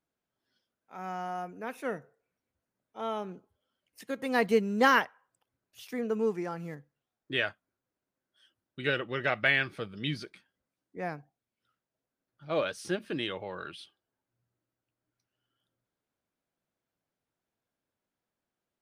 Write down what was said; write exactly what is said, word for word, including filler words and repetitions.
Um, not sure. Um, it's a good thing I did not stream the movie on here. Yeah. We got we got banned for the music. Yeah. Oh, a symphony of horrors.